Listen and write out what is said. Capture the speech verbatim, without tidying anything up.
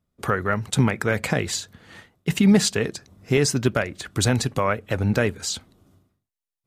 programme to make their case. If you missed it, here's the debate presented by Evan Davis.